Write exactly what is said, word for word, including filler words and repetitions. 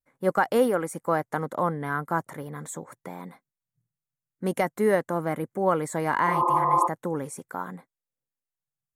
joka ei olisi koettanut onneaan Katriinan suhteen. Mikä työtoveri, puoliso ja äiti hänestä tulisikaan.